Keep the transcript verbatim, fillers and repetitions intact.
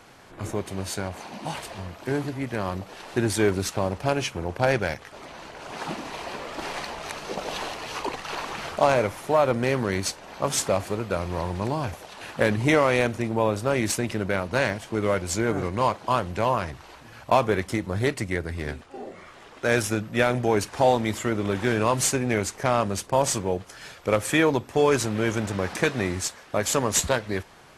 I thought to myself, what on earth have you done to deserve this kind of punishment or payback? I had a flood of memories of stuff that I'd done wrong in my life. And here I am thinking, well, there's no use thinking about that, whether I deserve it or not. I'm dying. I better keep my head together here. As the young boy's pulling me through the lagoon, I'm sitting there as calm as possible, but I feel the poison move into my kidneys like someone stuck their